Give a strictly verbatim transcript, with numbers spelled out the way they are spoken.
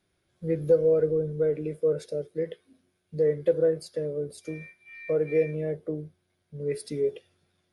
With the war going badly for Starfleet, the "Enterprise" travels to Organia to investigate.